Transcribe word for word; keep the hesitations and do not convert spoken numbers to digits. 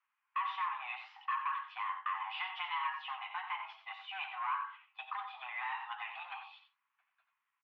Acharius appartient à la jeune génération des botanistes suédois qui continuent l'œuvre de Linné.